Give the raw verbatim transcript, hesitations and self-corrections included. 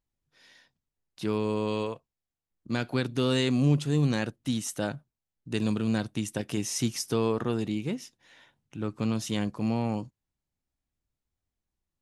Yo me acuerdo de mucho de un artista, del nombre de un artista que es Sixto Rodríguez. Lo conocían como,